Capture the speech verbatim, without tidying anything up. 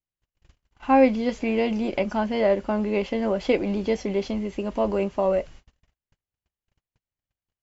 How religious leaders lead and counsel their congregations will shape religious relations in Singapore going forward